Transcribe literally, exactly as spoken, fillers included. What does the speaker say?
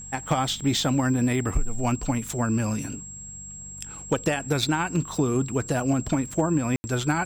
that cost to be somewhere in the neighborhood of one point four million dollars. What that does not include, what that one point four million dollars does not